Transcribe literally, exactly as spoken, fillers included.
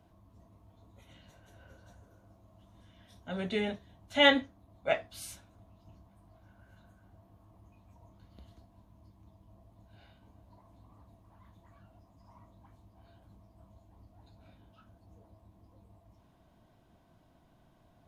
And we're doing ten reps.